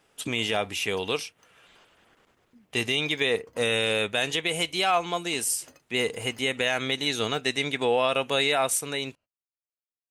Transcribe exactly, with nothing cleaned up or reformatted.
tutmayacağı bir şey olur. Dediğin gibi e, bence bir hediye almalıyız. Bir hediye beğenmeliyiz ona. Dediğim gibi o arabayı aslında